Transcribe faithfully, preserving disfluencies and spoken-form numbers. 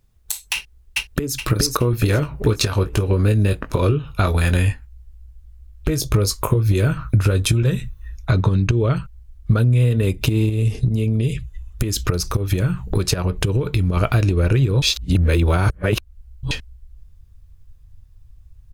Peace Proscovia ochako tuko me netball awene. Peace Proscovia Drajule Agondua mang'ene ki nying ni Peace Proscovia ochako tuko i mwaka aluf ariyo ibaywa.